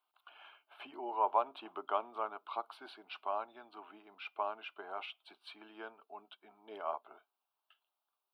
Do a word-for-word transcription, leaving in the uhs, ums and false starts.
Fioravanti begann seine Praxis in Spanien sowie im spanisch beherrschten Sizilien und in Neapel.